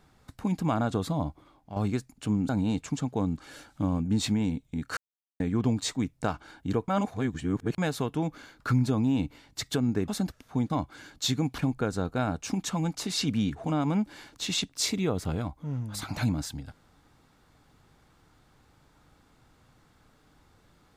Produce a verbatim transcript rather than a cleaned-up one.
포인트 많아져서 어, 이게 좀 상당히 충청권 어, 민심이 크게 요동치고 있다. 이렇게 하는 거이고요. 외국에서도 긍정이 직전 대비 퍼센트 포인트 지금 평가자가 충청은 칠십이, 호남은 칠십칠이어서요. 음. 상당히 많습니다.